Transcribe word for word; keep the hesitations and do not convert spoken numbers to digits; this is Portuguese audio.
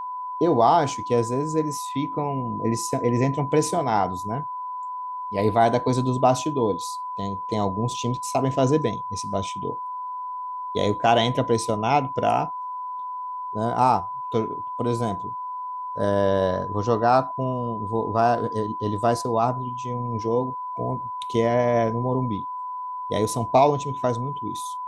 Eu acho que às vezes eles ficam, eles, são- eles entram pressionados, né? E aí vai da coisa dos bastidores. Tem, tem alguns times que sabem fazer bem esse bastidor. E aí o cara entra pressionado para, né? Ah, tô- por exemplo, é, vou jogar com, vou- vai, ele ele vai ser o árbitro de um jogo com- que é no Morumbi. E aí o São Paulo é um time que faz muito isso.